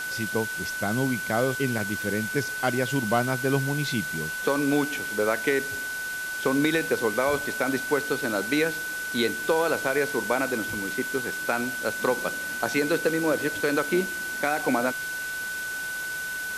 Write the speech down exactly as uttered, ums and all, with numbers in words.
están ubicados en las diferentes áreas urbanas de los municipios. Son muchos, ¿verdad? Que son miles de soldados que están dispuestos en las vías y en todas las áreas urbanas de nuestros municipios están las tropas. Haciendo este mismo ejercicio que estoy viendo aquí, cada comandante